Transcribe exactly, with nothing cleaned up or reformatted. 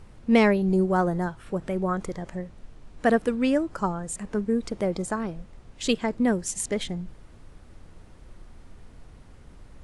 Mary knew well enough what they wanted of her, but of the real cause at the root of their desire she had no suspicion.